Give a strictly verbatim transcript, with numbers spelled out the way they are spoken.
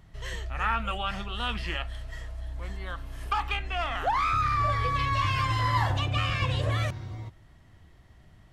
And I'm the one who loves you when you're fucking dead.